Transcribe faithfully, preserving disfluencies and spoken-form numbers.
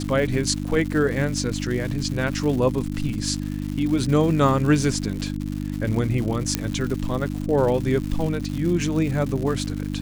Despite his Quaker ancestry and his natural love of peace, he was no non-resistant, and when he once entered upon a quarrel, the opponent usually had the worst of it.